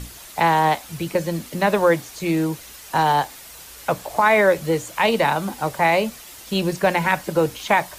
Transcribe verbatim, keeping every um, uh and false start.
Uh, because in, in other words, to uh, acquire this item, okay, he was going to have to go check